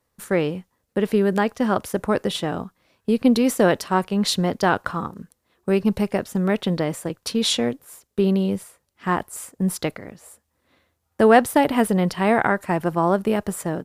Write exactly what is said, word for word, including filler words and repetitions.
free, but if you would like to help support the show, you can do so at talking schmidt dot com, where you can pick up some merchandise like t-shirts, beanies, hats, and stickers. The website has an entire archive of all of the episodes,